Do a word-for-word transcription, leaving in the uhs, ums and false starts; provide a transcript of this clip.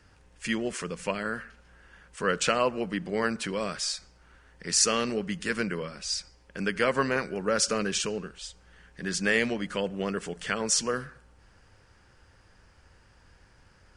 fuel for the fire. For a child will be born to us, a son will be given to us, and the government will rest on his shoulders, and his name will be called Wonderful Counselor,